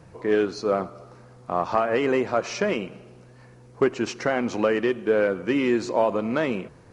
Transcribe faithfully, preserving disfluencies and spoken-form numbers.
is uh, uh, Ha'eli Hashem, which is translated, uh, these are the names.